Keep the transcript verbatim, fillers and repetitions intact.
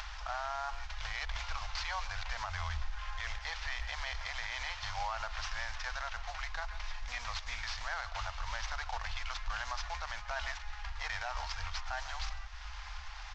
a leer introducción del tema de hoy. El F M L N llegó a la presidencia de la República en dos mil diecinueve con la promesa de corregir los problemas fundamentales heredados de los años